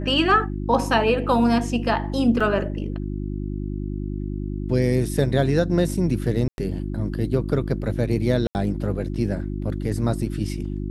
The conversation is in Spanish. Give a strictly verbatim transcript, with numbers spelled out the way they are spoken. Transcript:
o salir con una chica introvertida? Pues en realidad me es indiferente, aunque yo creo que preferiría la introvertida porque es más difícil.